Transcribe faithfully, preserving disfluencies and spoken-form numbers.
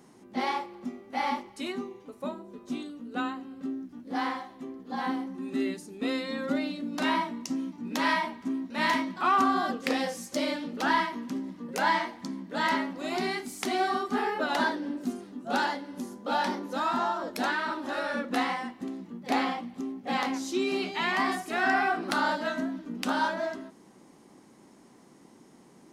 Back, back to the fourth of July. Lie, lie. This merry Mac, Mac, Mac, all dressed in black, black, black, with silver buttons, buttons, buttons all down her back, back, back. She asked her mother, mother,